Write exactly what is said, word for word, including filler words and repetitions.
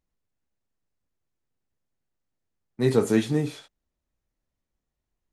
Nee, tatsächlich nicht.